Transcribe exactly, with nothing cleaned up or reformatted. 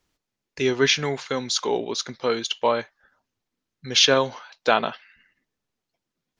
The original film score was composed by Michael Danna.